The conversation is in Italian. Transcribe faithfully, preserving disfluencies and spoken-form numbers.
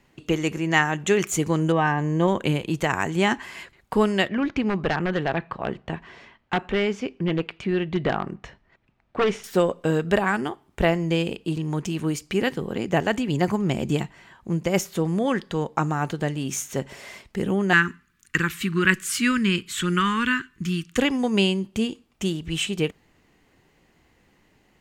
Il pellegrinaggio, il secondo anno, eh, Italia, con l'ultimo brano della raccolta, Après une lecture de Dante. Questo eh, brano prende il motivo ispiratore dalla Divina Commedia, un testo molto amato da Liszt per una raffigurazione sonora di tre momenti tipici del